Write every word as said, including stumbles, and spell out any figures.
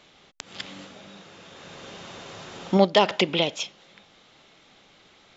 мудак ты блядь